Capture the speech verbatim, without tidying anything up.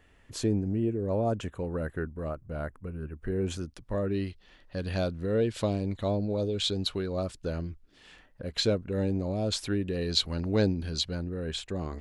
seen the meteorological record brought back, but it appears that the party had had very fine, calm weather since we left them, except during the last three days when wind has been very strong.